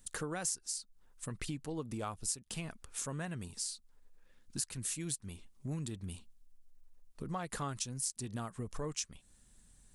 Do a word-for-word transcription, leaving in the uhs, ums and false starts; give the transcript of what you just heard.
caresses from people of the opposite camp, from enemies. This confused me, wounded me, but my conscience did not reproach me.